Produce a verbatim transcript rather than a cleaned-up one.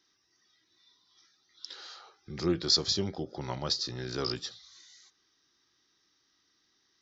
джой ты совсем куку на масте нельзя жить